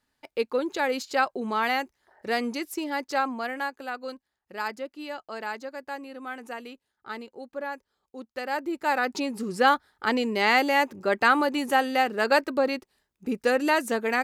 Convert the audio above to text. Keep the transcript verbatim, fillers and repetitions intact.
एकुणचाळीसच्या उमाळ्यांत रणजीतसिंहाच्या मरणाक लागून राजकीय अराजकता निर्माण जाली आनी उपरांत उत्तराधिकाराचीं झुजां आनी न्यायालयांत गटां मदीं जाल्ल्या रगतभरीत भितरल्या झगड्यांक